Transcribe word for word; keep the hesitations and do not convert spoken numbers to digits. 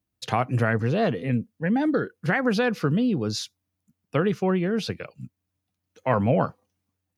taught in driver's ed. And remember, driver's ed for me was thirty, forty years ago or more.